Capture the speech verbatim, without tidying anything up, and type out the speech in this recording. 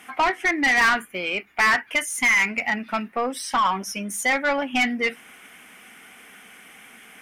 Apart from Marathi, Phadke sang and composed songs in several Hindi